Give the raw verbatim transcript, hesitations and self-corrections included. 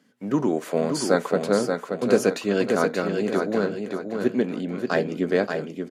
Dudo-Fonds und der Satiriker Garnier de Rouen widmeten ihm einige Werke.